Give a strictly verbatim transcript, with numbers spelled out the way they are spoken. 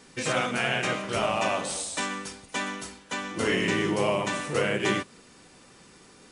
It's a man of class. We want Freddie.